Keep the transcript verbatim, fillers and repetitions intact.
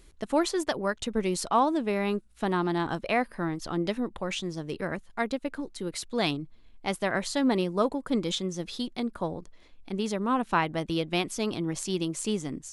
The forces that work to produce all the varying phenomena of air currents on different portions of the Earth are difficult to explain, as there are so many local conditions of heat and cold, and these are modified by the advancing and receding seasons.